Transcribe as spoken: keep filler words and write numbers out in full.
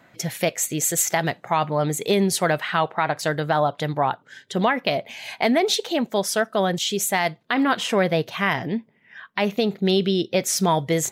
to fix these systemic problems in sort of how products are developed and brought to market. And then she came full circle and she said, I'm not sure they can. I think maybe it's small business